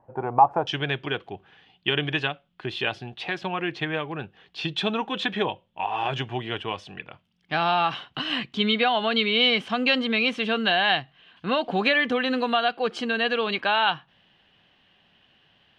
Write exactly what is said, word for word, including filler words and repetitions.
들을 막사 주변에 뿌렸고 여름이 되자 그 씨앗은 채송화를 제외하고는 지천으로 꽃을 피워 아주 보기가 좋았습니다. 야, 김이병 어머님이 성견지명이 쓰셨네. 뭐 고개를 돌리는 곳마다 꽃이 눈에 들어오니까